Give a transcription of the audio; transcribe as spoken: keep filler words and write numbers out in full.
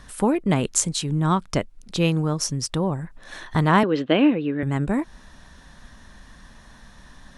fortnight since you knocked at Jane Wilson's door. And I was there, you remember?